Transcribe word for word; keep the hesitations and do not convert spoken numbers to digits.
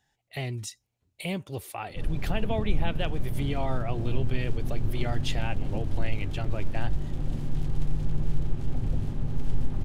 and amplify it. We kind of already have that with V R a little bit, with like V R chat and role playing and junk like that.